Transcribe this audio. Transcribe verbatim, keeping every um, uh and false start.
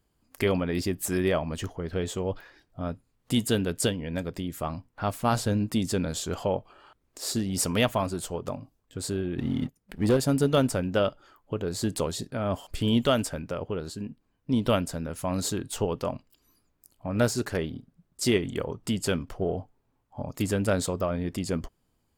给我们的一些资料，我们去回推说，呃，地震的震源那个地方，它发生地震的时候是以什么样方式戳动，就是以比较像正断层的，或者是走呃平移断层的，或者是逆断层的方式戳动。哦，那是可以借由地震波，哦，地震站收到那些地震波